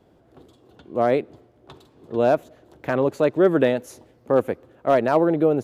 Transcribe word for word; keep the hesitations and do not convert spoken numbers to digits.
right, left, kind of looks like Riverdance. Perfect. All right, now we're going to go in the